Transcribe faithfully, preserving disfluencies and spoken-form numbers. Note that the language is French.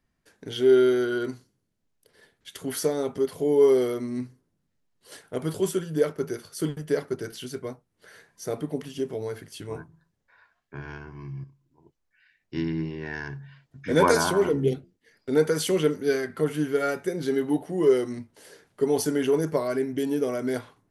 Je, je trouve ça un peu trop, euh, un peu trop solidaire peut-être, solitaire peut-être, je sais pas. C'est un peu compliqué pour moi Ouais. effectivement. Euh, et, euh, et puis La natation, voilà. j'aime bien. La natation, j'aime, euh, quand je vivais à Athènes, j'aimais beaucoup euh, commencer mes journées par aller me baigner dans la mer.